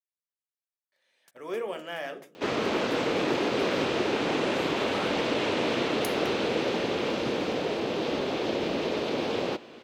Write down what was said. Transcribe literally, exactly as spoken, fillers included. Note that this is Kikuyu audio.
Rũĩ rwa Nile